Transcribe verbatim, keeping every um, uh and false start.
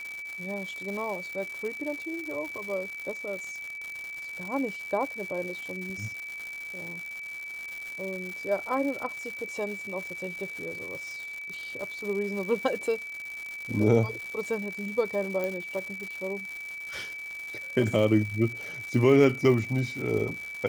Ja, st- genau. Es wäre creepy natürlich auch, aber besser als gar nicht, gar keine Beine ist schon mies. Ja. Und ja, einundachtzig Prozent sind auch tatsächlich dafür, also was ich absolut reasonable halte. Äh, Ja, neunzig Prozent hätten lieber keine Beine. Ich frage mich wirklich warum. keine Was? Ahnung. Sie wollen halt, glaube ich, nicht. Äh,